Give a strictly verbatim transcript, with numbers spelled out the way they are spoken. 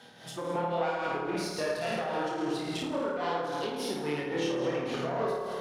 Stroke Mobile app, released at ten dollars, you will receive two hundred dollars instantly in additional winnings.